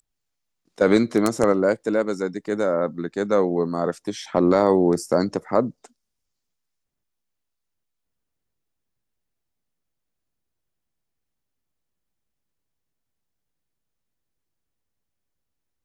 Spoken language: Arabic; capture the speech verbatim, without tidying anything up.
طب انت مثلا لعبت لعبة زي دي كده قبل كده وما عرفتش حلها واستعنت بحد؟